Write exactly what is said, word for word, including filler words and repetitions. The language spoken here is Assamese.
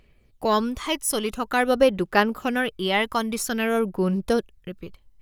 কম ঠাইত চলি থকাৰ বাবে দোকানখনৰ এয়াৰ কণ্ডিচনাৰৰ গোন্ধটোত ৰিপিট